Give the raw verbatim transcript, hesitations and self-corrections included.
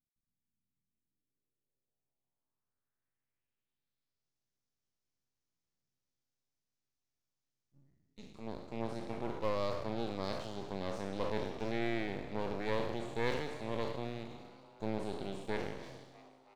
¿Cómo, cómo se comportaba con los machos o con las hembras? ¿Era que le mordía a otros perros? ¿No era con, con los otros perros?